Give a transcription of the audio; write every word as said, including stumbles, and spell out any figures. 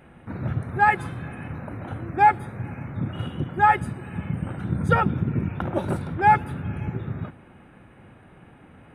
Right, left, right, jump, left.